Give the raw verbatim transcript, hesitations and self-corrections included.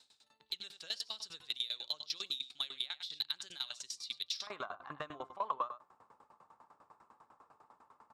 In the first part of the video, I'll join you for my reaction and analysis to the trailer, and then we'll follow up